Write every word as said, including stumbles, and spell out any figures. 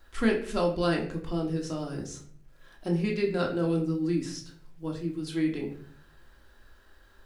Print fell blank upon his eyes, and he did not know in the least what he was reading.